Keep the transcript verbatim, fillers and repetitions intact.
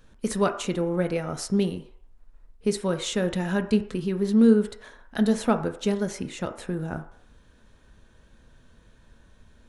It's what she'd already asked me. His voice showed her how deeply he was moved, and a throb of jealousy shot through her.